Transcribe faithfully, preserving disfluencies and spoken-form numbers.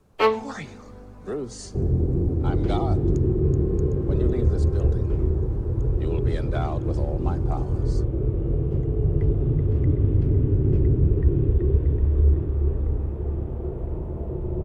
Who are you? Bruce, I'm God. When you leave this building, you will be endowed with all my powers.